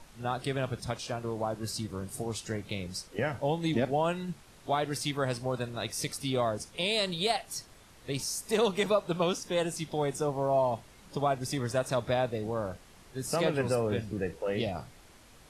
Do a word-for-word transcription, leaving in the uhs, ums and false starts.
not giving up a touchdown to a wide receiver in four straight games. Yeah. Only yep. one wide receiver has more than like sixty yards, and yet they still give up the most fantasy points overall to wide receivers. That's how bad they were. The Some of it, though, been, is who they played. Yeah.